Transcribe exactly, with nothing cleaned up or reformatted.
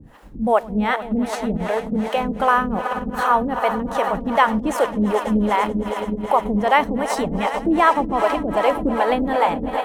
บทเนี้ยมันเขียนโดยคุณแก้วกล้าวเขาเนี่ยเป็นนักเขียนบทที่ดังที่สุดในยุคนี้แล้วกว่าผมจะได้เขามาเขียนเนี่ยก็ยากพอๆกับที่ผมจะได้คุณมาเล่นนั่นแหละ